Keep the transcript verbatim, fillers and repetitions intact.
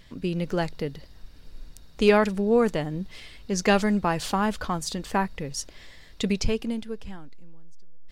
be neglected. The art of war, then, is governed by five constant factors, to be taken into account in one's deliberation.